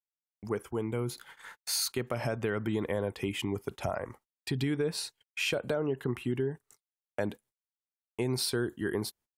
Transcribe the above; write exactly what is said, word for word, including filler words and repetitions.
with Windows, skip ahead, there will be an annotation with the time. To do this, shut down your computer and insert your inst